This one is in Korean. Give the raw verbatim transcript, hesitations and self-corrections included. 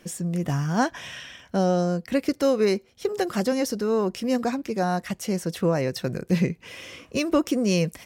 좋습니다. 어, 그렇게 또 왜 힘든 과정에서도 김희영과 함께가 같이 해서 좋아요, 저는. 임복희님,